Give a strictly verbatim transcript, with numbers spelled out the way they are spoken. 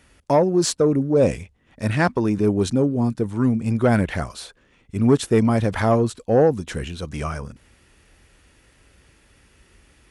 All was stowed away, and happily there was no want of room in Granite House, in which they might have housed all the treasures of the island.